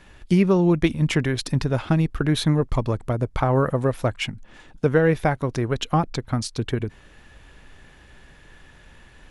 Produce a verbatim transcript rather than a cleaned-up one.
Evil would be introduced into the honey-producing republic by the power of reflection, the very faculty which ought to constitute it.